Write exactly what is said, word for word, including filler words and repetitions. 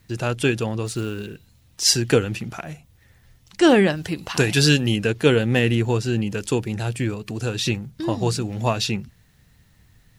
其实它最终都是吃个人品牌。个人品牌，对，就是你的个人魅力，或是你的作品它具有独特性、嗯、或是文化性。